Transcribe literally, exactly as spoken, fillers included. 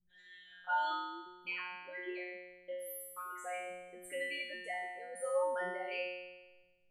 Um, yeah, we're here. It's, I'm excited. It's going to be a good day. It was a little Monday.